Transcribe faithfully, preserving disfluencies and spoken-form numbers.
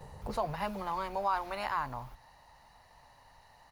กูส่งไปให้มึงแล้วไงเมื่อวานมึงไม่ได้อ่านหรอ